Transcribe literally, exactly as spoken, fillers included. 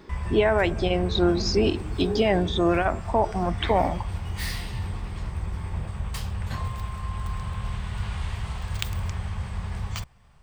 y abagenzuzi igenzura ko umutungo